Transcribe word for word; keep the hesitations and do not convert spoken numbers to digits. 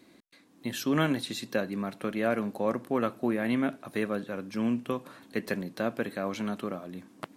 Nessuna necessità di martoriare un corpo la cui anima aveva raggiunto l'eternità per cause naturali.